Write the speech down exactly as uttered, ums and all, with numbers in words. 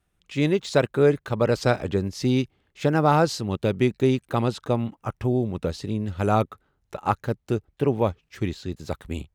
چینٕچ سرکٲری خبر رساں ایجنسی شنہواہَس مُطٲبِق گٔیہِ کم از کم اٹھۄۄُہ مُتٲثریٖن ہلاک تہٕ اکھ ہتھ تہٕ ترٗوہَ چھُرِ سۭتۍ زخمی۔